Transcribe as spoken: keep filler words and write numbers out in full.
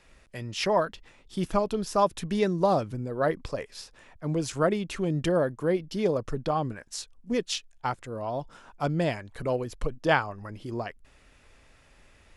In short, he felt himself to be in love in the right place, and was ready to endure a great deal of predominance, which, after all, a man could always put down when he liked.